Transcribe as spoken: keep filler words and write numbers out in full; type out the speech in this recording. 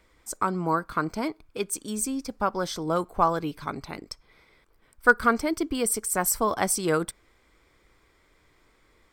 on more content, it's easy to publish low-quality content. For content to be a successful S E O